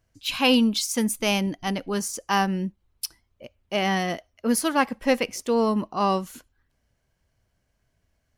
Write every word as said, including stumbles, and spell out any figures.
changed since then, and it was um, uh, it was sort of like a perfect storm of